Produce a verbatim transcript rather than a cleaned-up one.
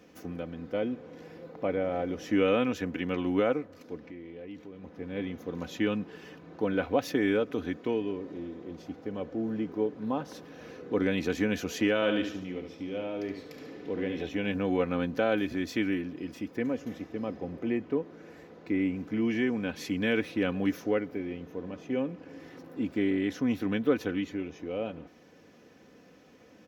Fundamental para los ciudadanos en primer lugar, porque ahí podemos tener información con las bases de datos de todo el sistema público, más organizaciones sociales, universidades, organizaciones no gubernamentales, es decir, el, el sistema es un sistema completo que incluye una sinergia muy fuerte de información y que es un instrumento al servicio de los ciudadanos.